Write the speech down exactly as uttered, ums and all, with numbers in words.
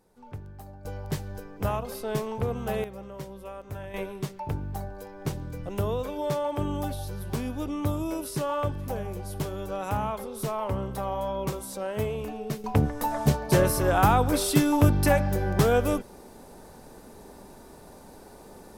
Not a single neighbor knows our name. I know the woman wishes we would move someplace where the houses aren't all the same. Jesse, I wish you would take me where the